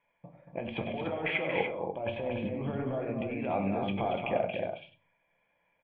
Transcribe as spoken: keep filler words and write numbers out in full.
and support our show by saying you heard about Indeed on this podcast.